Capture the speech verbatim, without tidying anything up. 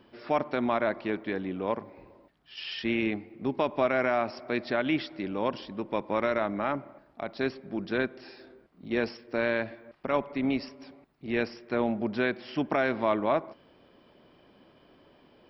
foarte mare a cheltuielilor și, după părerea specialiștilor și după părerea mea, acest buget este prea optimist. Este un buget supraevaluat.